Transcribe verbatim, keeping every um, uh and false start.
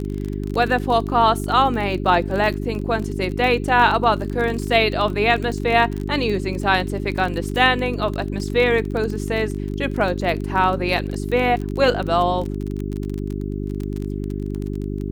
Weather forecasts are made by collecting quantitative data about the current state of the atmosphere and using scientific understanding of atmospheric processes to project how the atmosphere will evolve.